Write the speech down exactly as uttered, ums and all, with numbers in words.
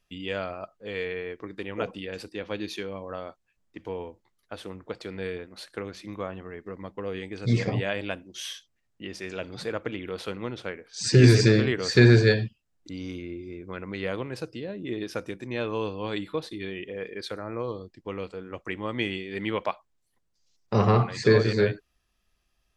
tía, eh, porque tenía una tía, esa tía falleció ahora, tipo, hace una cuestión de, no sé, creo que cinco años por ahí, pero me acuerdo bien que esa tía Hijo. vivía en Lanús. Y ese Lanús era peligroso en Buenos Aires. Sí, Sigue sí, siendo sí, peligroso. sí, sí, sí. Y bueno, me llevaba con esa tía y esa tía tenía dos, dos hijos y eh, esos eran los, tipo, los, los primos de mi, de mi papá. Y Ajá, bueno, y sí, todo sí, bien sí. ahí.